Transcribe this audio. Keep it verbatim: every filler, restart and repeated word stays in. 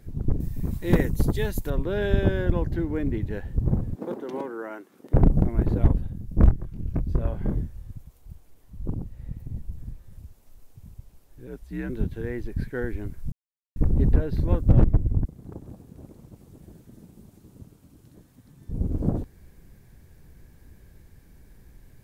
It's just a little too windy to put the motor on by myself. So that's the end of today's excursion. It does float though.